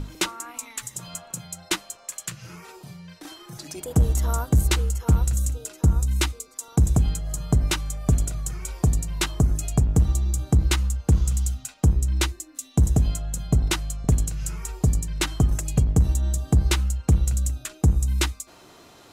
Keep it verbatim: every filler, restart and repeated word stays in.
Detox, detox, detox,